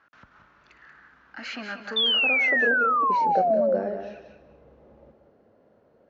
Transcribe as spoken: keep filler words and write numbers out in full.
афина ты хороший друг и всегда помогаешь